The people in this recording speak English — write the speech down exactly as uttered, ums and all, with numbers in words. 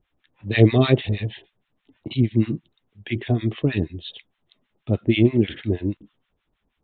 They might have even become friends, but the Englishman